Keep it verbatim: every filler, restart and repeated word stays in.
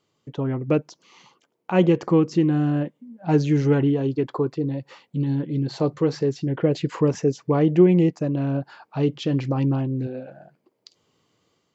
tutorial, but I get caught in a, as usually, I get caught in a in a in a thought process, in a creative process while doing it, and uh, I change my mind uh,